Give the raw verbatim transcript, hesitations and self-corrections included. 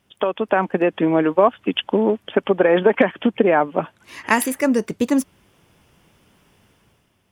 защото там, където има любов, всичко се подрежда както трябва. Аз искам да те питам,